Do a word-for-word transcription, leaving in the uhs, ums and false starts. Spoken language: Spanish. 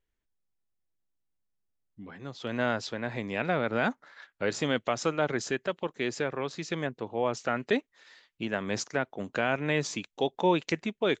Bueno, suena, suena genial, la verdad. A ver si me pasas la receta porque ese arroz sí se me antojó bastante. Y la mezcla con carnes y coco. ¿Y qué tipo de